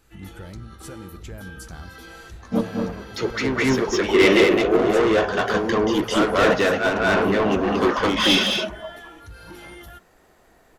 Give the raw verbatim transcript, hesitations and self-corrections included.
Ukraine. Certainly the Germans have. tukwibutsa irene umoya akatawuti babyarana yo mu bigo byinshi